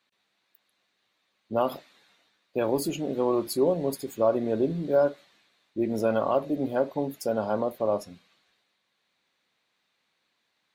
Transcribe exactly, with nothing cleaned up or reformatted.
Nach der Russischen Revolution musste Wladimir Lindenberg wegen seiner adligen Herkunft seine Heimat verlassen.